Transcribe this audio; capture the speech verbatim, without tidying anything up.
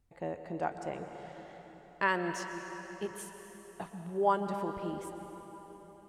conducting. And it's a wonderful piece.